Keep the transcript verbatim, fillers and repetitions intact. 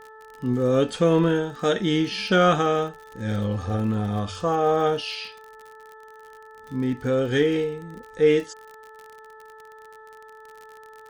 ותאמר האישה אל הנחש, מפרי עץ